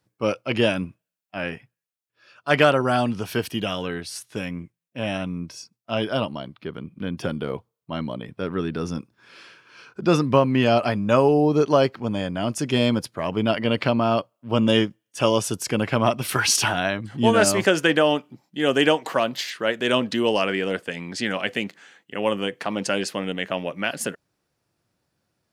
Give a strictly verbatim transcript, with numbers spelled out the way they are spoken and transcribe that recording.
But again, I I got around the fifty dollars thing, and I I don't mind giving Nintendo my money. That really doesn't it doesn't bum me out. I know that, like, when they announce a game, it's probably not gonna come out when they tell us it's gonna come out the first time. You well, know? That's because they don't, you know, they don't crunch, right? They don't do a lot of the other things. You know, I think, you know, one of the comments I just wanted to make on what Matt said